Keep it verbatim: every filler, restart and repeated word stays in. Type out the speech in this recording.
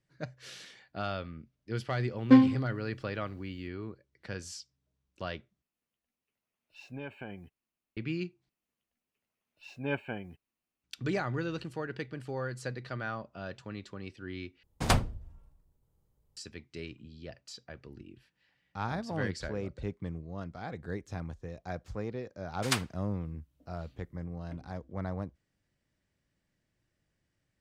um, it was probably the only game I really played on Wii U because, like, sniffing, maybe sniffing. But yeah, I'm really looking forward to Pikmin four. It's said to come out uh, twenty twenty-three. Specific date yet, I believe. I've so only played Pikmin one, but I had a great time with it. I played it. Uh, I don't even own uh, Pikmin one. I when I went